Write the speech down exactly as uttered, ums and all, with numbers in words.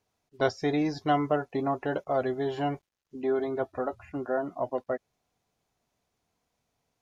The series number denoted a revision during the production run of a particular film.